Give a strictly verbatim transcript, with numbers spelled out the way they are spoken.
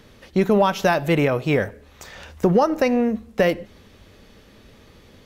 You can watch that video here. The one thing that